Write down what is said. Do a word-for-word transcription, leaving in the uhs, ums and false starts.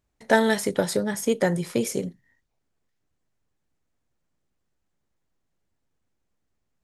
está en la situación así tan difícil.